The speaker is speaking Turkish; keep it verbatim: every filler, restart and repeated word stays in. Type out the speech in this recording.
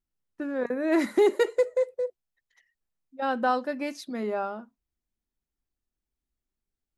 Değil mi? Değil mi? Ya dalga geçme ya.